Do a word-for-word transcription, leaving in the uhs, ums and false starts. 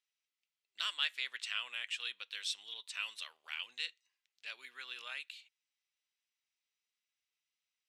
not my favorite town, actually, but there's some little towns around it that we really like.